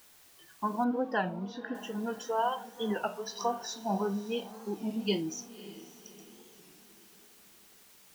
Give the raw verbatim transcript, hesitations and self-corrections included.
En Grande-Bretagne, une sous-culture notoire est le ', souvent relié au hooliganisme.